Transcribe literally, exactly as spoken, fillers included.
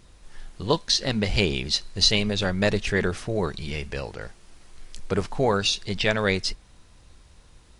Looks and behaves the same as our MetaTrader four E A Builder, but of course it generates